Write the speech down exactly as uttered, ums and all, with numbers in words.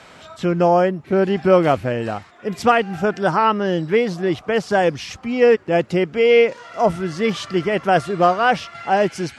zu neun für die Bürgerfelder. Im zweiten Viertel Hameln wesentlich besser im Spiel. Der T B offensichtlich etwas überrascht, als es